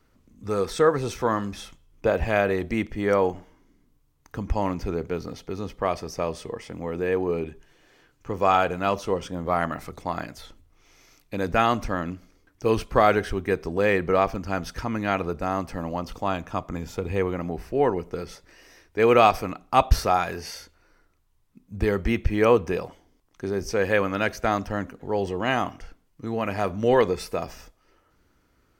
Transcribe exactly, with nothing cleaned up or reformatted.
the services firms that had a B P O component to their business, business process outsourcing, where they would provide an outsourcing environment for clients. In a downturn, those projects would get delayed, but oftentimes coming out of the downturn, once client companies said, hey, we're going to move forward with this, they would often upsize their B P O deal, because they'd say, hey, when the next downturn rolls around, we want to have more of this stuff.